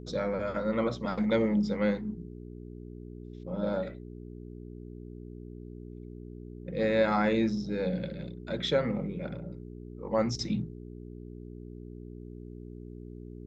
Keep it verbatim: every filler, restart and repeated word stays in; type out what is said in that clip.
يعني أنا بسمع أجنبي من زمان. ف إيه عايز آه، أكشن ولا رومانسي؟